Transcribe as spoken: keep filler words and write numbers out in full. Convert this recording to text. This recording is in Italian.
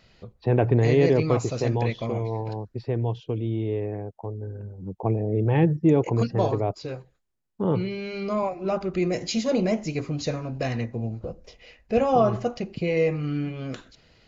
Sei andato in Ed è aereo e poi ti rimasta sei sempre economica. mosso, ti sei mosso lì eh, con, eh, con le- i mezzi o E come col sei arrivato? Bolt, Ah, mm, no, là proprio i me- ci sono i mezzi che funzionano bene comunque, però il mm, fatto è che mm,